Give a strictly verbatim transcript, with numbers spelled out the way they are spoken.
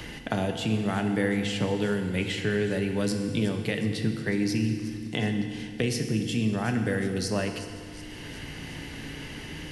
uh, Gene Roddenberry's shoulder and make sure that he wasn't, you know, getting too crazy. And basically Gene Roddenberry was like,